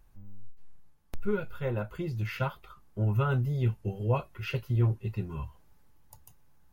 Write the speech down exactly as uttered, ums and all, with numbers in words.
Peu après la prise de Chartres, on vint dire au roi que Châtillon était mort.